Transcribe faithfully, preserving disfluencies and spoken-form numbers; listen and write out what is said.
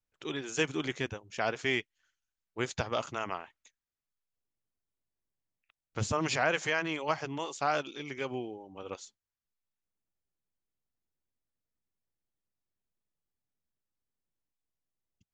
بتقولي ازاي بتقولي كده ومش عارف ايه، ويفتح بقى خناقه معاك. بس انا مش عارف يعني واحد ناقص عقل ايه اللي جابه مدرسه.